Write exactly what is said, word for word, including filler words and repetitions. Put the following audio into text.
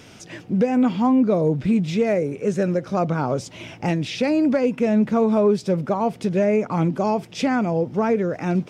Ben Hongo, P J, is in the clubhouse. And Shane Bacon, co-host of Golf Today on Golf Channel, writer and